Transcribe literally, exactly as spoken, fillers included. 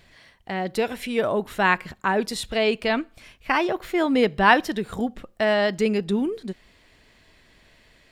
Uh, durf je je ook vaker uit te spreken. Ga je ook veel meer buiten de groep uh, dingen doen.